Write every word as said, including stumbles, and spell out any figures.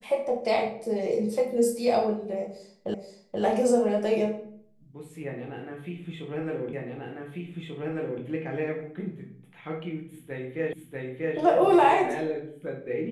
الحتة بتاعت الفتنس دي او ال- الأجهزة الرياضية. بصي يعني انا انا في في شغلانه لو يعني انا انا في في شغلانه لو قلت لك عليها ممكن تت- تضحكي وتستهيفيها فيها لا شويه، قول بس هي عادي. فعلا صدقيني